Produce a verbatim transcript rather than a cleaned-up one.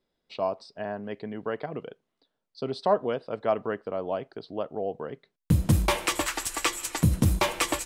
shots and make a new break out of it. So to start with, I've got a break that I like, this let roll break.